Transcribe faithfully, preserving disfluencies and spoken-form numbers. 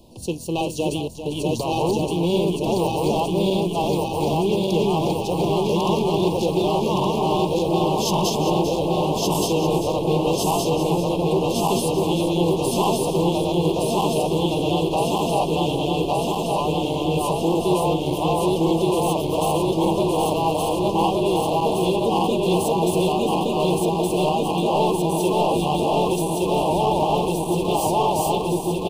सिलसिला जारी है।